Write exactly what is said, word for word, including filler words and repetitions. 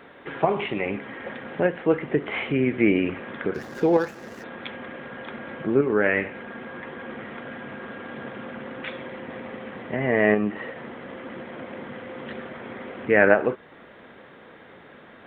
functioning. Let's look at the T V. Go to Source, Blu-ray, and yeah, that looks